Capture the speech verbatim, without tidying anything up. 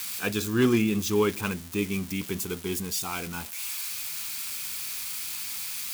I just really enjoyed kind of digging deep into the business side, and I